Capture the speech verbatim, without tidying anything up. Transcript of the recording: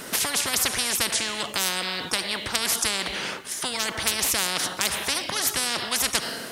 first recipes that you um, that you posted for Pesach, I think was the was it the